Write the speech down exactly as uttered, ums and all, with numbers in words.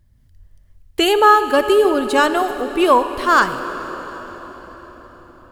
તેમાં ગતિઊર્જાનો ઉપયોગ થાય.